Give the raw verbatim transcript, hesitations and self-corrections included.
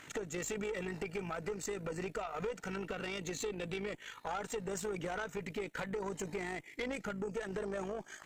तो JCB LNT के माध्यम से बजरी का अवैध खनन कर रहे हैं, जिससे नदी में आठ से दस व ग्यारह फीट के खड्डे हो चुके हैं। इन्हीं खड्डों के अंदर मैं हूँ